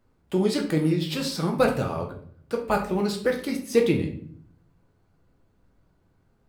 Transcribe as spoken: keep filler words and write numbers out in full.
تُہنٛزِ قمیضہ چھ سامبر داغ تہٕ پتلوٗنس پیٹھ کینٛہہ ژیٚٹنہِ۔